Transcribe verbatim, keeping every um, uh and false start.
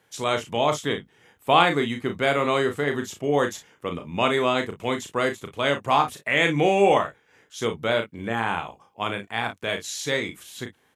slash Boston. Finally, you can bet on all your favorite sports, from the money line to point spreads to player props and more. So bet now on an app that's safe, secure,